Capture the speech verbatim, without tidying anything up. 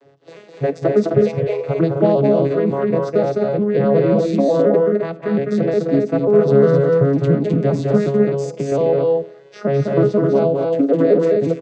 Next up is Christian Coming Quality Free Market Stuff and Reality Sword. After mixing a few flavors, return to industrial scale. Transfers are well to the red.